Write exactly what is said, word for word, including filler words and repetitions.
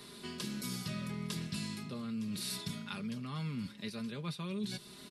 Doncs el meu nom és Andreu Bassols